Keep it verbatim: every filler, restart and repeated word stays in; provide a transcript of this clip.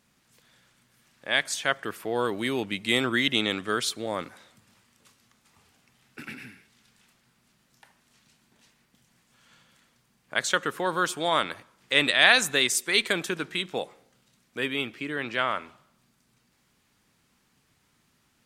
Acts chapter four, we will begin reading in verse one. Acts chapter four, verse one. And as they spake unto the people, they being Peter and John,